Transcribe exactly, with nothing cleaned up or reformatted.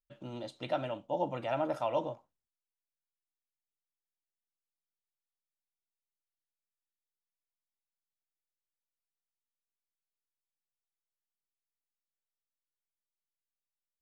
Mm, explícamelo un poco, porque ahora me has dejado loco.